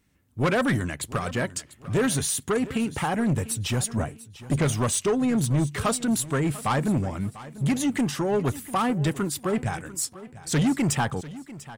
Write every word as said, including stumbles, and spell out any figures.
Whatever your next project, there's a spray paint pattern that's just right. Because Rust-Oleum's new Custom Spray five in one gives you control with five different spray patterns. So you can tackle